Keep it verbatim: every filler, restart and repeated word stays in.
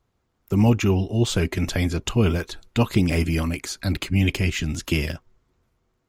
The module also contains a toilet, docking avionics, and communications gear.